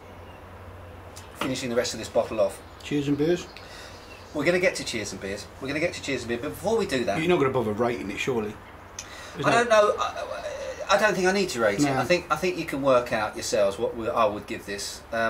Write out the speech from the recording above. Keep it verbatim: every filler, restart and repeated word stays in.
finishing the rest of this bottle off. Cheers and beers. We're going to get to cheers and beers. We're going to get to cheers and beers, but before we do that, you're not going to bother rating it, surely. Is I that... don't know. I, I don't think I need to rate no. it. I think I think you can work out yourselves what I would give this. Um,